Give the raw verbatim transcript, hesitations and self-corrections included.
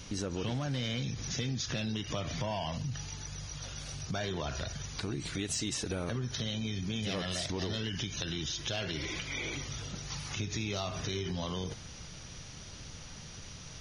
is avoided. So many things can be performed by water. Tolik věcí se dá Everything is being anal- analytically studied. Kiti, Aktir, Maro.